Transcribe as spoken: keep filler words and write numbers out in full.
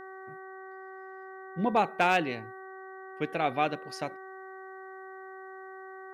Uma batalha foi travada por Satanás.